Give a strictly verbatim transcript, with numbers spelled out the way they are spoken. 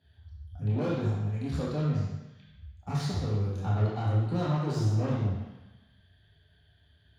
אני לא יודע, אני אגיד לך יותר מזה. אף סוחר לא יודע. אבל, אבל מקודם אמרת שזה לא אימון.